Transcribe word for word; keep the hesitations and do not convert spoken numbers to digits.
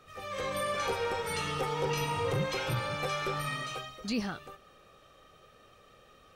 जी हाँ,